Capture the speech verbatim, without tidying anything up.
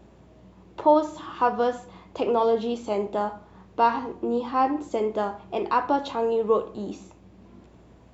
Post Harvest Technology Centre Bayanihan Centre and Upper Changi Road East